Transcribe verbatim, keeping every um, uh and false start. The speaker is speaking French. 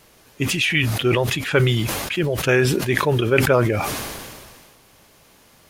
est issu de l'antique famille piémontaise des comtes de Valperga.